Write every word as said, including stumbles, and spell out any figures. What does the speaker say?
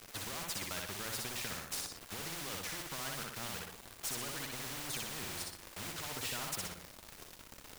is brought to you by Progressive Insurance. Whether you love true crime or comedy, celebrity interviews or news, you call the shots on